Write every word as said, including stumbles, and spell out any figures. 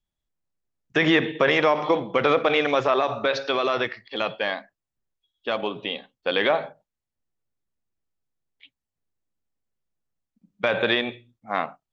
देखिए, पनीर आपको butter paneer masala best वाला देख खिलाते हैं। क्या बोलती हैं, चलेगा? बेहतरीन। हाँ।